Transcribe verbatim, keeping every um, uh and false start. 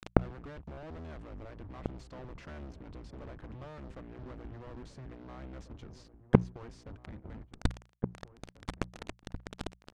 I regret more than ever that I did not install a transmitter so that I could learn from you whether you are receiving my messages, his voice said faintly.